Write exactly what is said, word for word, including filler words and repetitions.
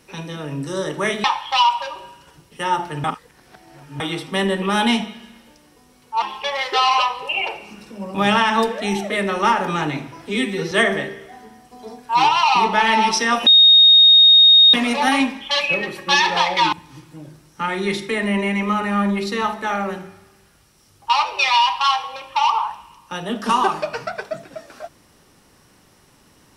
I'm doing good. Where are you? Shopping. Shopping. Are you spending money? I'm spending it all on you. Well, I hope you spend a lot of money. You deserve it. Oh. You buying yourself anything? Are you spending any money on yourself, darling? Oh, yeah. I bought a new car. A new car?